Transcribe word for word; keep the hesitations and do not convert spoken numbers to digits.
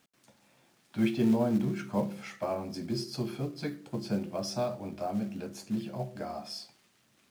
Durch den neuen Duschkopf sparen Sie bis zu vierzig Prozent Wasser und damit letztlich auch Gas.